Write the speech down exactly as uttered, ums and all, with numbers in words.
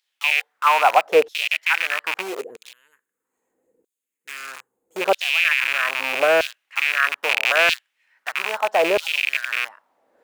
เอาเอาแบบว่าเคลียร์ชัดๆเลยนะคือพี่อึดอัดนะพี่เข้าใจว่านาทำงานดีมากทำงานเก่งมากแต่พี่ไม่เข้าใจเรื่องอารมณ์นาเลยอ่ะ